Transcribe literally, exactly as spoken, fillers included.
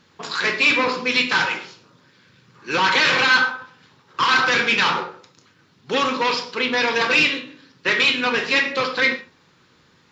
Objetivos militares. La guerra ha terminado. Burgos, primero de abril de mil novecientos treinta.